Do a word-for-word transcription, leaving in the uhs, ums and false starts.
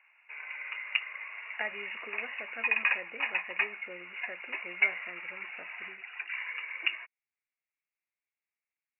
Abaijukuru bashatu ab'omukade bakarya ebicoori bishatu ebi bashangire omu safuriya.